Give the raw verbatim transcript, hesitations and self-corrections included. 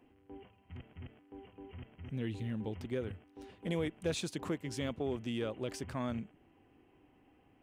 And there you can hear them both together. Anyway, that's just a quick example of the uh, lexicon